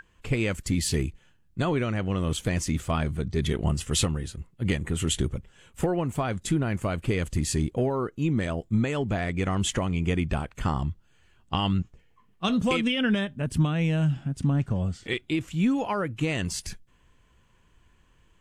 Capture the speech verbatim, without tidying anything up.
K F T C. No, we don't have one of those fancy five-digit ones for some reason. Again, because we're stupid. four one five, two nine five, K F T C or email mailbag at armstrong and getty dot com. Um, Unplug if, the internet. That's my uh, that's my cause. If you are against